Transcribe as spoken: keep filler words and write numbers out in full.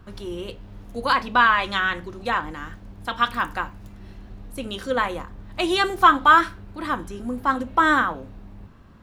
เมื่อกี้กูก็อธิบายงานกูทุกอย่างเลยนะสักพักถามกลับสิ่งนี้คืออะไรอ่ะไอ้เฮียมึงฟังปะกูถามจริงมึงฟังหรือเปล่า